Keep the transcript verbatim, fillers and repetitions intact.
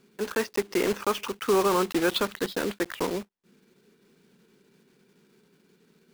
beeinträchtigt die Infrastrukturen und die wirtschaftliche Entwicklung.